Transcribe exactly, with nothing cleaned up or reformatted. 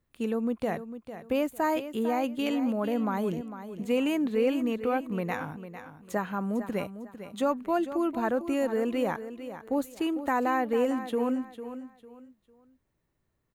kilometre ᱯᱮᱥᱟᱭ ᱮᱭᱟᱭᱜᱮᱞ ᱢᱚᱲᱮ ᱢᱟᱭᱤᱞ ᱡᱮᱞᱮᱧ ᱨᱮᱞ ᱱᱮᱴᱣᱟᱨᱠ ᱢᱮᱱᱟᱜᱼᱟ, ᱡᱟᱦᱟᱸ ᱢᱩᱫᱽᱨᱮ ᱡᱚᱵᱵᱚᱞᱯᱩᱨ ᱵᱷᱟᱨᱚᱛᱤᱭᱚ ᱨᱮᱞ ᱨᱮᱭᱟᱜ ᱯᱚᱪᱷᱤᱢ ᱛᱟᱞᱟ ᱨᱮᱞ ᱡᱳᱱ